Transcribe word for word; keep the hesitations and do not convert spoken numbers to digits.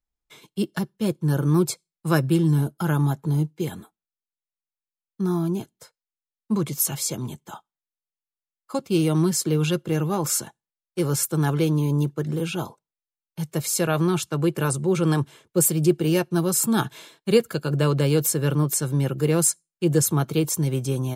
и опять нырнуть в обильную ароматную пену. Но нет, будет совсем не то. Ход ее мыслей уже прервался и восстановлению не подлежал. Это все равно, что быть разбуженным посреди приятного сна, редко когда удается вернуться в мир грез и досмотреть сновидение